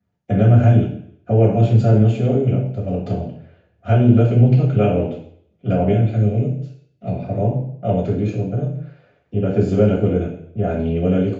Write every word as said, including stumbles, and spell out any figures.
انما هل هو أربعة وعشرين ساعه بيمشي رايه؟ لا، ده غلط طبعا. هل ده في المطلق؟ لا برضه. لو بيعمل حاجه غلط او حرام او ما ترضيش ربنا، يبقى في الزباله كل ده يعني، ولا ليك